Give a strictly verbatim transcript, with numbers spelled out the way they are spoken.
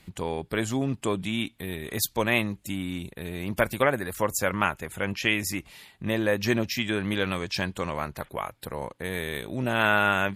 presunto di eh, esponenti, eh, in particolare delle forze armate francesi, nel genocidio del millenovecentonovantaquattro. Eh, una